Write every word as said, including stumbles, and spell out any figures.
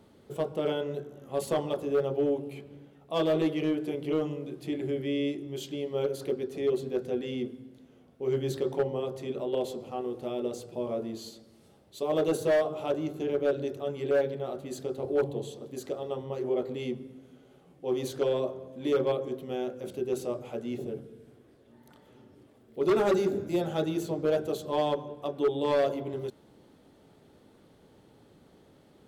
Författaren har samlat i denna bok. Alla lägger ut en grund till hur vi muslimer ska bete oss i detta liv och hur vi ska komma till Allah subhanahu wa ta'alas paradis. Så alla dessa hadither är väldigt angelägna att vi ska ta åt oss, att vi ska anamma i vårt liv och vi ska leva ut med efter dessa hadither. Och denna hadith är en hadith som berättas av Abdullah ibn Mas'ud.